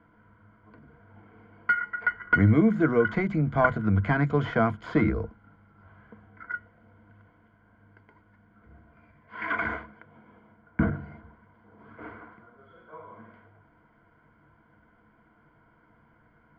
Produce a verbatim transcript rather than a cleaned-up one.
Remove the rotating part of the mechanical shaft seal.